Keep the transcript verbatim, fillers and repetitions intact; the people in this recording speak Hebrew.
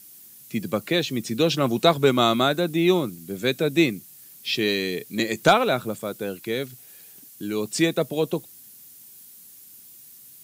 תתבקש מצידו של המבוטח במעמד הדיון, בבית הדין, שנאתר להחלפת ההרכב, להוציא את הפרוטוקול,